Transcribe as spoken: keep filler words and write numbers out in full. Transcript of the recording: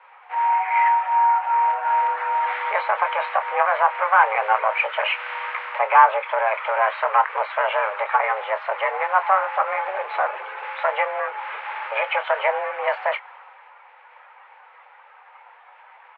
Jest to takie stopniowe zatruwanie, no bo przecież te gazy, które, które są w atmosferze, wdychając je codziennie, no to, to my co, w codziennym w życiu codziennym jesteśmy